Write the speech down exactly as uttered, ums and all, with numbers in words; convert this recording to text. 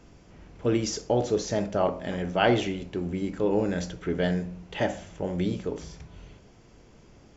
Police also sent out an advisory to vehicle owners to prevent theft from vehicles.